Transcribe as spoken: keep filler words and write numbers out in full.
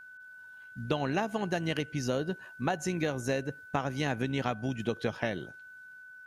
Dans l'avant-dernier épisode, Mazinger Z parvient à venir à bout du Docteur Hell.